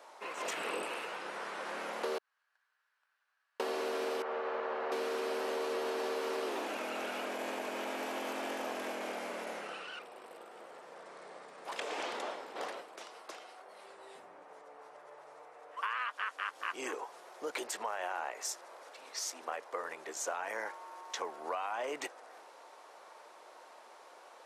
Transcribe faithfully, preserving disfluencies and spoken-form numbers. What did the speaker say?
You, look into my eyes. Do you see my burning desire to ride?